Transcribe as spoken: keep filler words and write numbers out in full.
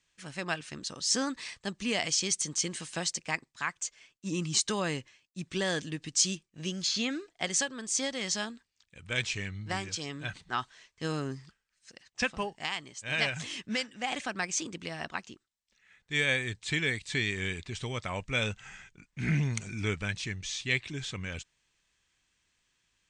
for femoghalvfems år siden, der bliver Agnès Tintin for første gang bragt i en historie i bladet Le Petit Vingtième. Er det sådan, man siger det, Søren? Ja, Vingtième. Vingtième. Ja. Nå, det var... Tæt på. Ja, næsten. Ja, ja. Men hvad er det for et magasin, det bliver bragt i? Det er et tillæg til øh, det store dagblad Le vingtième siècle, som er